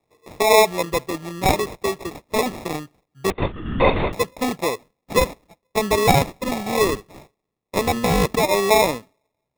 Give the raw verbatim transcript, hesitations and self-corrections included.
problem that the United States is facing because of the people. Just in the last three years, in America alone,